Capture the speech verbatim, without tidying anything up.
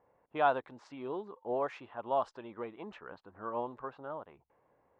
He either concealed or she had lost any great interest in her own personality.